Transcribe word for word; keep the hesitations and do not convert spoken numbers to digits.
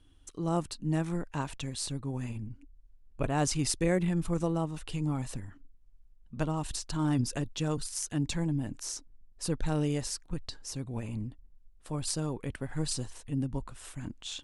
loved never after Sir Gawain, but as he spared him for the love of King Arthur. But oft times at jousts and tournaments Sir Pelleas quit Sir Gawain, for so it rehearseth in the book of French.